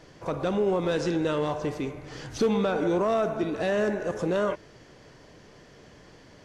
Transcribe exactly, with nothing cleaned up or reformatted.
قدموا وما زلنا واقفين. ثم يراد الآن إقناع